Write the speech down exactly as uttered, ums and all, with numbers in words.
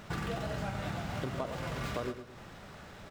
tempat baru.